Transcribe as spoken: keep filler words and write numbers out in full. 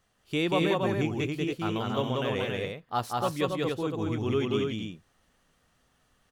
সেইবাবে বুঢ়ীক দেখি আনন্দ মনেৰে আস্তব্যস্তকৈ বহিবলৈ দি